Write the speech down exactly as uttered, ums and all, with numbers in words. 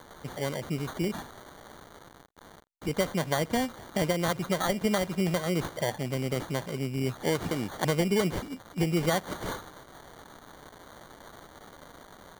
Das ist aber ein dieses Bild. Geht das noch weiter? Ja, dann hatte ich noch ein Thema, hatte ich nicht noch angesprochen, wenn du das noch irgendwie... Oh, stimmt. Aber wenn du, wenn du sagst...